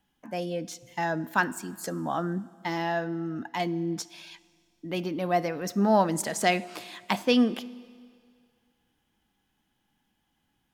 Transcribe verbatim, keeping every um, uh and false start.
they had um, fancied someone um, and they didn't know whether it was more and stuff. So I think